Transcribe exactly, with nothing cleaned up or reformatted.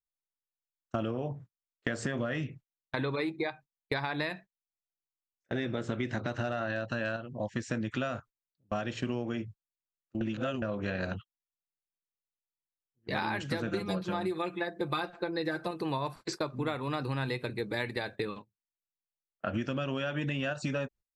Hello. कैसे हो भाई? हेलो भाई, क्या क्या हाल है। अरे बस अभी थका थारा आया था यार, ऑफिस से निकला, बारिश शुरू हो गई, लीगल हो गया यार। बड़ी यार मुश्किल से जब भी घर मैं पहुंचा हूँ। तुम्हारी वर्क लाइफ पे बात करने जाता हूँ तुम ऑफिस का पूरा रोना धोना लेकर के बैठ जाते हो। अभी तो मैं रोया भी नहीं यार, सीधा